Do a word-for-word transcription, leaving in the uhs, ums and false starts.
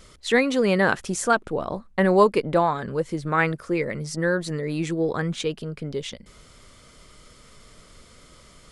Strangely enough, he slept well, and awoke at dawn with his mind clear and his nerves in their usual unshaken condition.